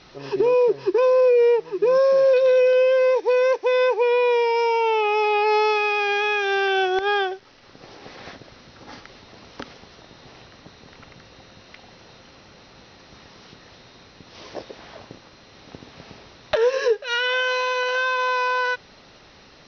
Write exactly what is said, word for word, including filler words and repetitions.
It's gonna be okay. It's gonna be